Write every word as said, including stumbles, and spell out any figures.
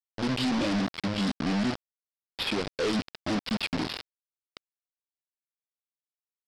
Boogeyman publie une sur Ace intitulée